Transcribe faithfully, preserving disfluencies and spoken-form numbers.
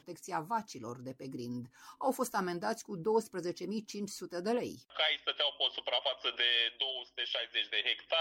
protecția vacilor de pe grind. Au fost amendați cu douăsprezece mii cinci sute de lei. Caii stăteau pe o suprafață de două sute șaizeci de hectare.